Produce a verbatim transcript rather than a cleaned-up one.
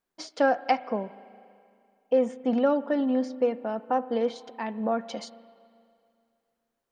Rochester Echo is the local newspaper published at Rochester.